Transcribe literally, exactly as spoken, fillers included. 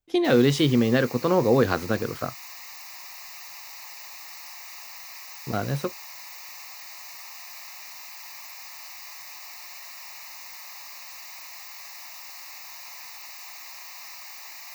的には嬉しい悲鳴になることの方が多いはずだけどさ。まあね、そ、